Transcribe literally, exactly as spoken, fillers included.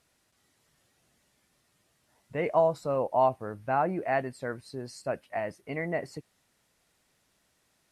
They also offer value-added services such as internet security.